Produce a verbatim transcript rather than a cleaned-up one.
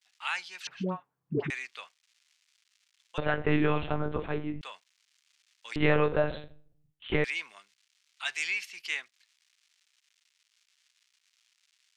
άγευστο και ρητό. Όταν τελειώσαμε το φαγητό, ο γέροντας Χερίμων αντιλήφθηκε